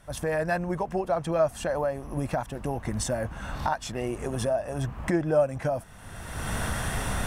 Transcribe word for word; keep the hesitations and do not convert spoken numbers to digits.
And then we got brought down to earth straight away the week after at Dawkins, so actually it was a, it was a good learning curve.